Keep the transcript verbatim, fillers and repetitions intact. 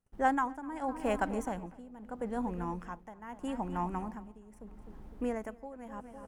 แล้วน้องจะไม่โอเคกับนิสัยของพี่มันก็เป็นเรื่องของน้องครับแต่หน้าที่ของน้องน้องต้องทำให้ดีที่สุดมีอะไรจะพูดไหมครับ